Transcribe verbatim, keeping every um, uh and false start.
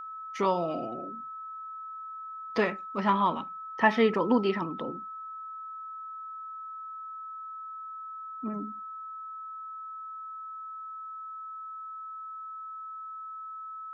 种，对，我想好了，它是一种陆地上的动物。嗯，